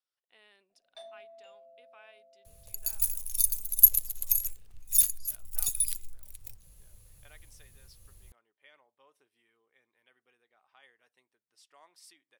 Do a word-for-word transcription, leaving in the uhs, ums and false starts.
And I don't, if I didn't do that, I don't think I would have worked as well as I did. So that was super helpful. Yeah. And I can say this from being on your panel, both of you and, and everybody that got hired, I think that the strong suit that